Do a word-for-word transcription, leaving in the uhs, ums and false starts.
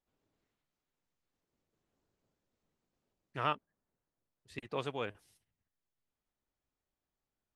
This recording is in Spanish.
Ajá, sí, todo se puede.